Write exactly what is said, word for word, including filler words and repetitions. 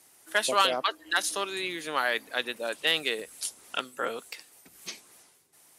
Press wrong button. That's totally the reason why I, I did that. Dang it. I'm broke.